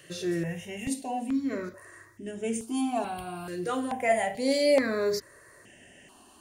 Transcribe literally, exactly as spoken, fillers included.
J'ai juste envie euh, de rester euh, dans mon canapé. Euh,